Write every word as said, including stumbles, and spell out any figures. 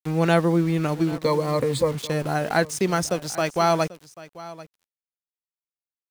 whenever we, you know, we would go out or some shit, I, I'd see myself just like, wow, like,